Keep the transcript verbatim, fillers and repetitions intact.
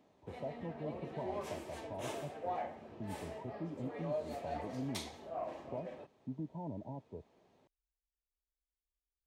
Professional grade supplies like our product experts, so you can quickly and easily find what you need. Plus, you can count on access